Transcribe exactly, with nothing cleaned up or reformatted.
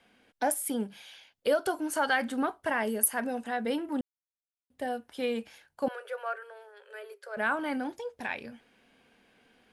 Assim, eu tô com saudade de uma praia, sabe? Uma praia bem bonita, porque como onde eu moro no, no é litoral, né? Não tem praia.